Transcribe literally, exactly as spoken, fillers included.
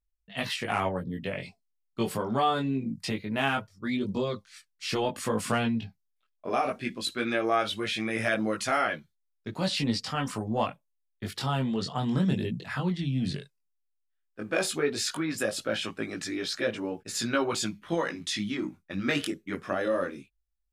an extra hour in your day. Go for a run, take a nap, read a book, show up for a friend. A lot of people spend their lives wishing they had more time. The question is, time for what? If time was unlimited, how would you use it? The best way to squeeze that special thing into your schedule is to know what's important to you and make it your priority.